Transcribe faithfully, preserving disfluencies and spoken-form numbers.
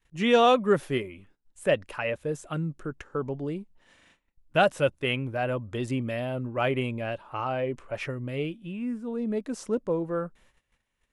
"Geography," said Caiaphas unperturbably. "That's a thing that a busy man writing at high pressure may easily make a slip over.